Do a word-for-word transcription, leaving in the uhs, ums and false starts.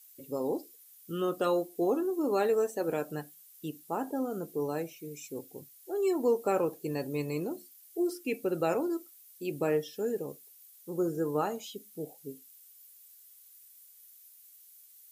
волос, но та упорно вываливалась обратно и падала на пылающую щеку. У нее был короткий надменный нос, узкий подбородок и большой рот, вызывающий пухлый.